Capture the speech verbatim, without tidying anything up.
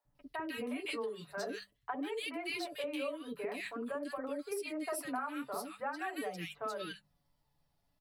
एकटा गिनीज रोग छल। अनेक देश में एहि रोग के हुनकर पड़ोसी देशक नाम सँ जानल जाइत छल।